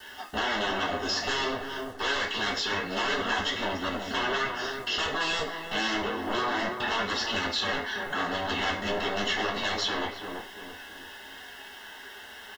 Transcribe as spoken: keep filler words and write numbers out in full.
melanoma of the skin, bladder cancer, non-Hodgkin's lymphoma, kidney, and rural pelvis cancer. Um, then we have endometrial cancer.